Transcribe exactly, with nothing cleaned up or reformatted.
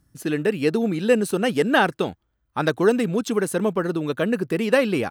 Cylinder எதுவும் இல்லன்னு சொன்னா என்ன அர்த்தம்? அந்த குழந்தை மூச்சு விட சிரமப்படுறது உங்க கண்ணுக்கு தெரியுதா இல்லையா?